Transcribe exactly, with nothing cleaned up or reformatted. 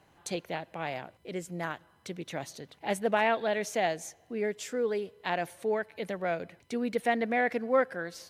take that buyout. It is not to be trusted. As the buyout letter says, we are truly at a fork in the road. Do we defend American workers